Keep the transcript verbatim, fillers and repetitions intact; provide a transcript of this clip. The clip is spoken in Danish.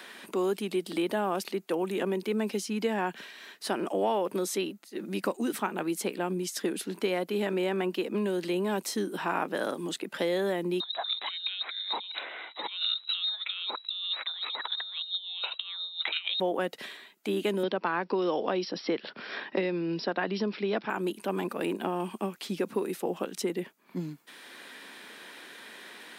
Både de lidt lettere og også lidt dårligere, men det man kan sige, det har sådan overordnet set, vi går ud fra, når vi taler om mistrivsel, det er det her med, at man gennem noget længere tid har været måske præget af negativ. Hvor at det ikke er noget, der bare er gået over i sig selv. Øhm, så der er ligesom flere parametre, man går ind og, og kigger på i forhold til det. Mm.